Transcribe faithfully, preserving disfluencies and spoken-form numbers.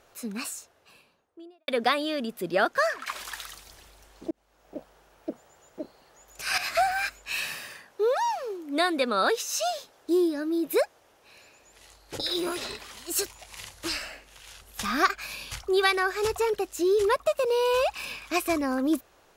つなし。ミネラル含有率良好。うん、飲んでも美味しいいいお水。よいしょ。さあ、庭のお花ちゃんたち待っててね。朝のお水。